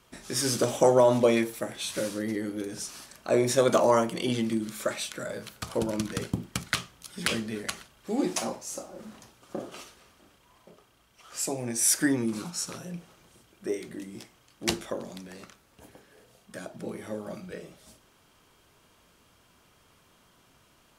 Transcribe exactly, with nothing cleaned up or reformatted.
This is the Harambe flash drive right here. Look at this. I even said with the R like an Asian dude. Fresh drive. Harambe. He's right there. Who is outside? Someone is screaming outside. They agree with Harambe. That boy Harambe.